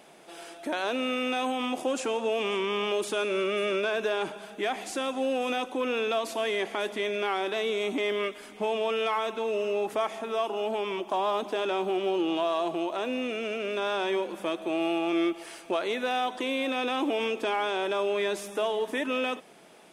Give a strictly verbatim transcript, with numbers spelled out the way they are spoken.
كأنهم خشب مسندة يحسبون كل صيحة عليهم هم العدو فاحذرهم قاتلهم الله أنى يؤفكون وإذا قيل لهم تعالوا يستغفر لكم